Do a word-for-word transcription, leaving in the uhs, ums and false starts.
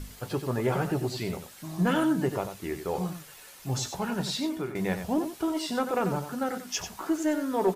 ちょっとね、やめてほしいの。なんでかっていうと、もしこれはね、シンプルにね、本当に品プラなくなる直前のろ